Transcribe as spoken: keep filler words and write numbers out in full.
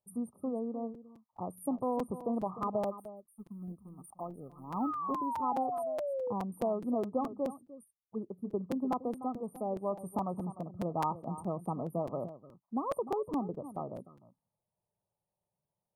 These creative, uh, simple, sustainable habits, you can maintain this all year round with these habits. Um, so, you know, don't just, if you've been thinking about this, don't just say, well, it's the summer, so I'm just going to put it off until summer's over. Now's a great time to get started.